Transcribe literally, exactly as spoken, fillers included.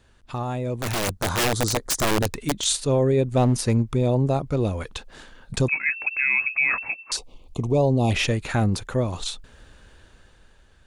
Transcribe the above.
High overhead, the houses extended, each story advancing beyond that below it, until the could well nigh shake hands across.